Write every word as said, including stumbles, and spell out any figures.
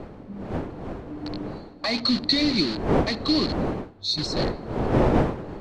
I could tell you, I could, she said.